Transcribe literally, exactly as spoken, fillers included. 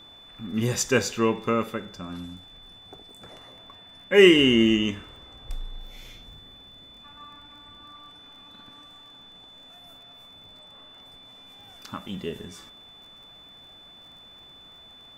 Yes, Destro, perfect time. Hey! Happy days.